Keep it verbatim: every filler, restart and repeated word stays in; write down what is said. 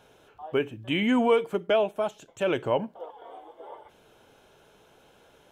But do you work for Belfast Telecom?